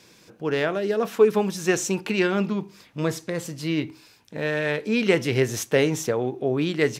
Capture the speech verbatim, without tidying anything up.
por ela, e ela foi, vamos dizer assim, criando uma espécie de é, ilha de resistência ou, ou ilha de